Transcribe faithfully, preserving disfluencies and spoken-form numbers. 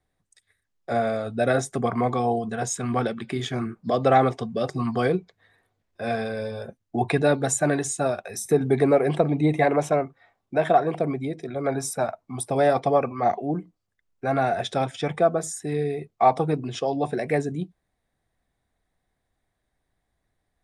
آه، درست برمجة ودرست الموبايل ابلكيشن، بقدر اعمل تطبيقات للموبايل آه وكده. بس انا لسه ستيل بيجنر انترميديت، يعني مثلا داخل على الانترميديت اللي انا لسه مستواي يعتبر معقول ان انا اشتغل في شركة. بس آه، اعتقد ان شاء الله في الاجازة دي